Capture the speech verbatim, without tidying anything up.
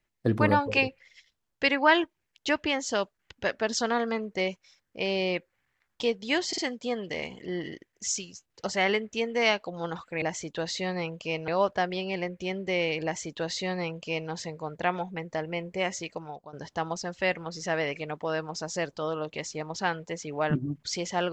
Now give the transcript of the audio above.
el Bueno, purgatorio. aunque, pero igual yo pienso pe- personalmente eh, que Dios se entiende, l- sí, o sea, Él entiende a cómo nos cree la situación en que, luego también Él entiende la situación en que nos encontramos mentalmente, así como cuando estamos enfermos y sabe de que no podemos hacer todo lo que hacíamos antes, igual Ujú. si es algo